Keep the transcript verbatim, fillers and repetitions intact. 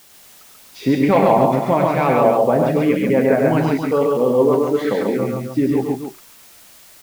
其票房创下了环球影业在墨西哥和俄罗斯首映纪录。